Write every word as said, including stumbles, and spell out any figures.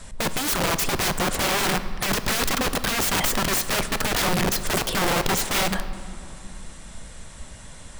In these words he thanked God for Aaron, and departed with the process of his faithful companions for the cure of his father.